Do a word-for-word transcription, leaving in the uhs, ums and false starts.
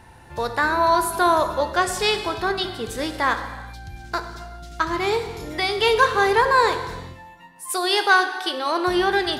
ボタンを押すとおかしいことに気づいた。あ、あれ、電源が入らない。そういえば昨日の夜に